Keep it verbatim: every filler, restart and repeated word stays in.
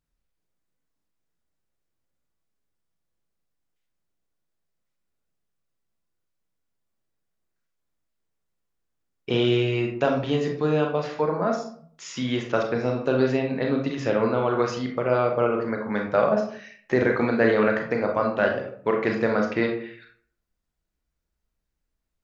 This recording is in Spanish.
Eh, también se puede de ambas formas. Si estás pensando tal vez en, en utilizar una o algo así para, para lo que me comentabas, te recomendaría una que tenga pantalla, porque el tema es que